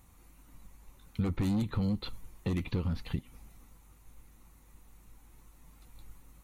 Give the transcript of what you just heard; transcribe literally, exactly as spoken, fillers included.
Le pays compte électeurs inscrits.